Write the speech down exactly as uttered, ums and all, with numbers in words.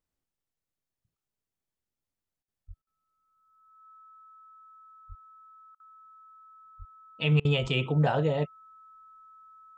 Em nghe nhà chị cũng đỡ ghê.